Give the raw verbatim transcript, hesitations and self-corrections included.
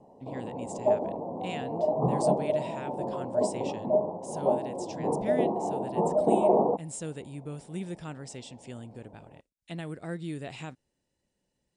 in here that needs to happen. And there's a way to have the conversation so that it's transparent, so that it's clean, and so that you both leave the conversation feeling good about it. And I would argue that have